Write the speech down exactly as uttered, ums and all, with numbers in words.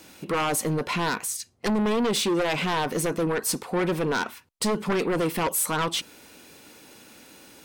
bras in the past, and the main issue that I have is that they weren't supportive enough, to the point where they felt slouchy.